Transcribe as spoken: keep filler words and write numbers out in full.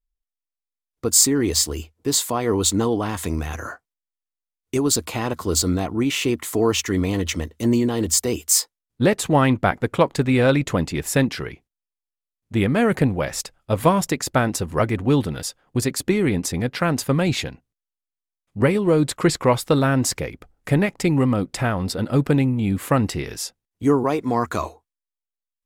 But seriously, this fire was no laughing matter. It was a cataclysm that reshaped forestry management in the United States. Let's wind back the clock to the early twentieth century. The American West, a vast expanse of rugged wilderness, was experiencing a transformation. Railroads crisscrossed the landscape, connecting remote towns and opening new frontiers. You're right, Marco.